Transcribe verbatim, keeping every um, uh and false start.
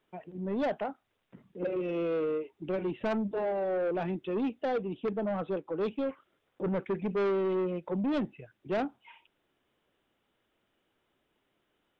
inmediata, eh, realizando las entrevistas y dirigiéndonos hacia el colegio con nuestro equipo de convivencia, ¿ya?